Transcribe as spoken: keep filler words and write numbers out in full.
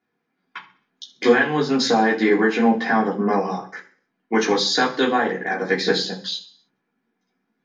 Glen was inside the original town of Mohawk, which was subdivided out of existence.